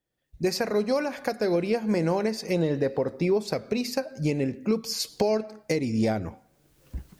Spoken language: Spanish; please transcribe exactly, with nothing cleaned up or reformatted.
Desarrolló las categorías menores en el Deportivo Saprissa y en el Club Sport Herediano.